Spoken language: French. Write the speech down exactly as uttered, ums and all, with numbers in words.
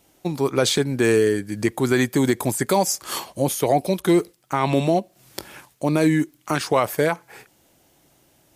la chaîne des, des, des causalités ou des conséquences, on se rend compte que à un moment, on a eu un choix à faire